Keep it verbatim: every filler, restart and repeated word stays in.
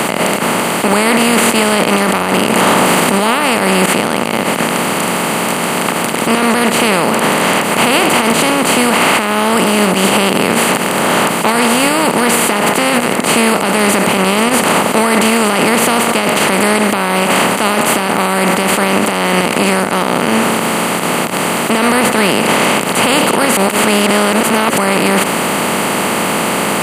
Where do you feel it in your body? Why are you feeling it? Number two, pay attention to how you behave. Are you receptive to others' opinions, or do you let yourself get triggered by thoughts that are different than your own? Number three, take responsibility. It's not where you're